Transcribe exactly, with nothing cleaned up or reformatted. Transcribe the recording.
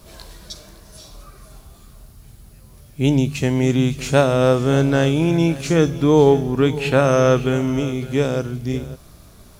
اینی که میری کعبه، نه اینی که دور کعبه میگردی.